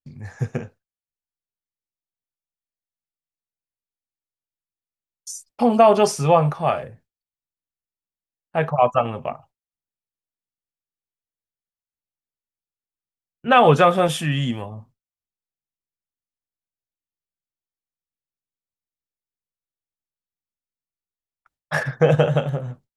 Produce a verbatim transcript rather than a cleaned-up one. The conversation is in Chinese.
碰到就十万块，太夸张了吧？那我这样算蓄意吗？